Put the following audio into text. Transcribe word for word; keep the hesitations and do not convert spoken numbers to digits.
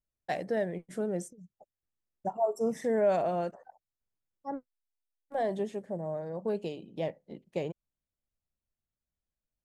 哎，对，你说的没错。然后就是呃，他们就是可能会给演给